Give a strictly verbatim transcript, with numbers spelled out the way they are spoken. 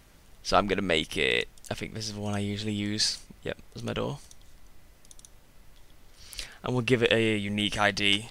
So I'm going to make it, I think this is the one I usually use. Yep, there's my door. And we'll give it a unique I D